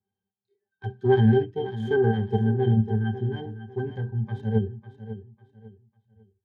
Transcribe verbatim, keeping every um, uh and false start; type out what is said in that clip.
Actualmente solo la terminal internacional cuenta con pasarela.